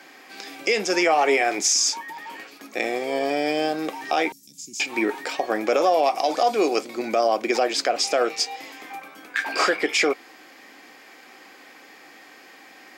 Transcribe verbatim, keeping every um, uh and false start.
into the audience. And I should be recovering, but although I'll, I'll do it with Goombella because I just gotta start Cricature.